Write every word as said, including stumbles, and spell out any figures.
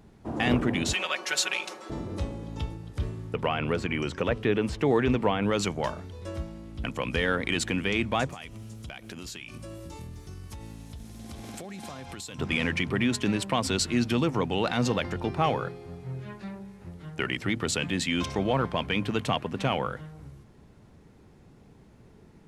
and producing electricity. The brine residue is collected and stored in the brine reservoir, and from there it is conveyed by pipe back to the sea. forty-five percent of the energy produced in this process is deliverable as electrical power. thirty-three percent is used for water pumping to the top of the tower.